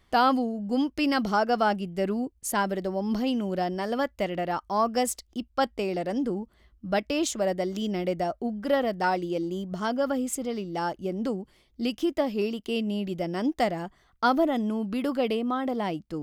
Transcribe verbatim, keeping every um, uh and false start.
ತಾವು ಗುಂಪಿನ ಭಾಗವಾಗಿದ್ದರೂ ಸಾವಿರದ ಒಂಬೈನೂರ ನಲವತ್ತೆರಡರ ಆಗಸ್ಟ್ ಇಪ್ಪತ್ತೇಳರಂದು ಬಟೇಶ್ವರದಲ್ಲಿ ನಡೆದ ಉಗ್ರರ ದಾಳಿಯಲ್ಲಿ ಭಾಗವಹಿಸಿರಲಿಲ್ಲ ಎಂದು ಲಿಖಿತ ಹೇಳಿಕೆ ನೀಡಿದ ನಂತರ ಅವರನ್ನು ಬಿಡುಗಡೆ ಮಾಡಲಾಯಿತು.